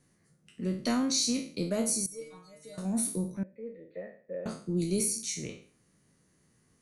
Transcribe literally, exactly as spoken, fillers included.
Le township est baptisé en référence au comté de Jasper où il est situé.